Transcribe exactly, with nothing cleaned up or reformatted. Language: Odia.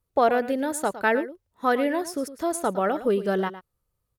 ପରଦିନ ସକାଳୁ ହରିଣ ସୁସ୍ଥ ସବଳ ହୋଇଗଲା ।